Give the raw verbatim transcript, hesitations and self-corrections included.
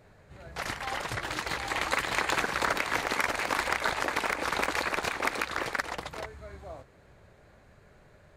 Very, very well.